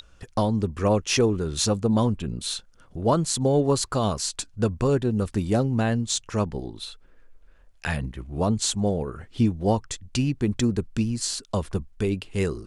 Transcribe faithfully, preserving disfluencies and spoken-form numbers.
On the broad shoulders of the mountains once more was cast the burden of the young man's troubles, and once more he walked deep into the peace of the big hill.